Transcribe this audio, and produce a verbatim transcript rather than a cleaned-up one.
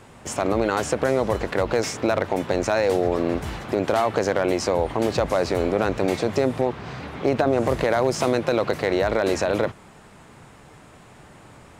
Estar nominado a este premio porque creo que es la recompensa de un, de un trabajo que se realizó con mucha pasión durante mucho tiempo y también porque era justamente lo que quería realizar el reportaje.